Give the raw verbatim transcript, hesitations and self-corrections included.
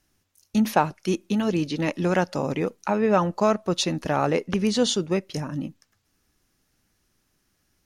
Infatti, in origine l'oratorio aveva un corpo centrale diviso su due piani.